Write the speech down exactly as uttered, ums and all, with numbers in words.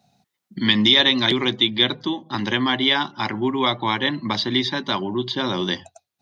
Mendiaren gailurretik gertu Andre Maria Arburuakoaren baseliza eta gurutzea daude.